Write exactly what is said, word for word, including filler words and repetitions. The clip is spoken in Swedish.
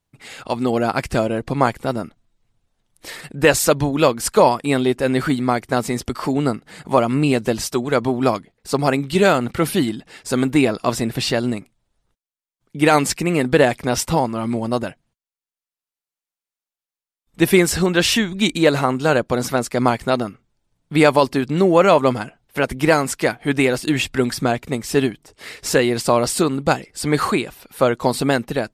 av några aktörer på marknaden. Dessa bolag ska enligt Energimarknadsinspektionen vara medelstora bolag som har en grön profil som en del av sin försäljning. Granskningen beräknas ta några månader. Det finns hundratjugo elhandlare på den svenska marknaden. Vi har valt ut några av de här för att granska hur deras ursprungsmärkning ser ut, säger Sara Sundberg som är chef för konsumenträtt